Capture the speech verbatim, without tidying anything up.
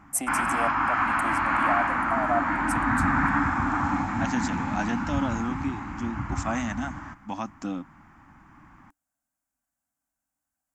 ऐसी चीज़ें अपनी क्विज में भी याद रखना और आप मुझसे पूछिए। अच्छा चलो, अजंता और अलोरा की जो गुफाएं हैं ना, बहुत